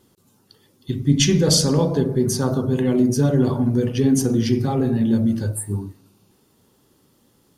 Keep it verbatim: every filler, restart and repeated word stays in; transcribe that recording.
Il P C da salotto è pensato per realizzare la convergenza digitale nelle abitazioni.